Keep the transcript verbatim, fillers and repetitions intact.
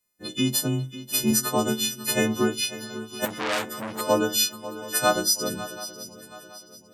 Eton, King's College, Cambridge, and Brighton College, Chaddesden.